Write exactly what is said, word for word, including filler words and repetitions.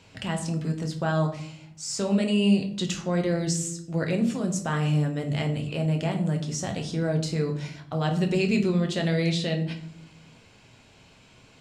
casting booth as well. So many Detroiters were influenced by him, and, and, and again, like you said, a hero to a lot of the baby boomer generation.